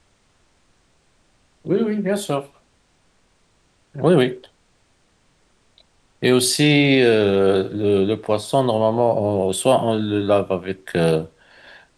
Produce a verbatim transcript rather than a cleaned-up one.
Oui, oui, bien sûr. Oui, oui. Et aussi, euh, le, le poisson, normalement, on, soit on le lave avec, euh,